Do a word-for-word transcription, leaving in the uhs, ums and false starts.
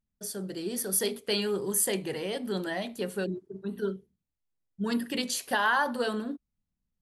sobre isso. Eu sei que tem o, o Segredo, né? Que foi muito, muito criticado. Eu nunca